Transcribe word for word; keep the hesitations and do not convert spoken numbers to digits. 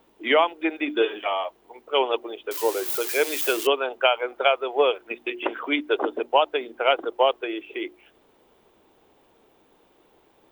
Eu am gândit deja, împreună cu niște colegi, să creăm niște zone în care, într-adevăr, niște circuite, să se poată intra, să se poată ieși.